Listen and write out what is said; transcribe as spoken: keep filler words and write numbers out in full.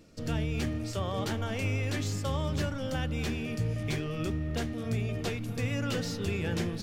Sky saw an Irish soldier laddie. He looked at me quite fearlessly and